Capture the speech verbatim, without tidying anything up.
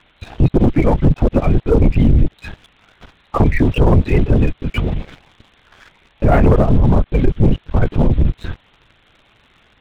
Mobiloffice hatte alles irgendwie mit Computer und Internet zu tun. Der eine oder andere mag damit nicht zweitausend